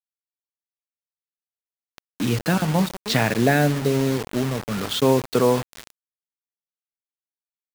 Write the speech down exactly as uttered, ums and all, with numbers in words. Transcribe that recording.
Y estábamos charlando uno con los otros.